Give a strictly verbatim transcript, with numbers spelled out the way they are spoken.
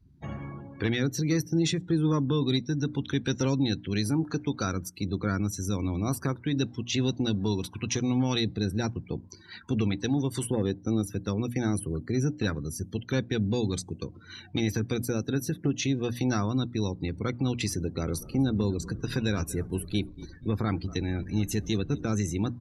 Премиерът Сергей Станишев призова българите да подкрепят родния туризъм, като карат ски до края на сезона у нас, както и да почиват на българското Черноморие през лятото. По думите му, в условията на световна финансова криза трябва да се подкрепя българското. Министър-председателят се включи в финала на пилотния проект "Научи се да караш ски" на Българската федерация по ски. В рамките на инициативата тази зима